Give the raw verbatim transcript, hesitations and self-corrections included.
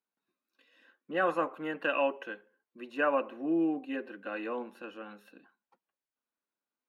Miał zamknięte oczy, widziała długie, drgające rzęsy.